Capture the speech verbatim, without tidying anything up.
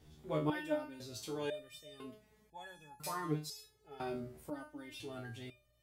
what my job is, is to really understand what are the requirements um, for operational energy,